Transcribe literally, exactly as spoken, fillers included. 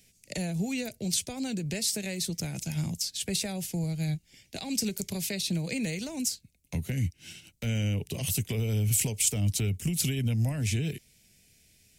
Uh, hoe je ontspannen de beste resultaten haalt. Speciaal voor uh, de ambtelijke professional in Nederland. Oké. Okay. Uh, op de achterflap staat uh, ploeteren in de marge.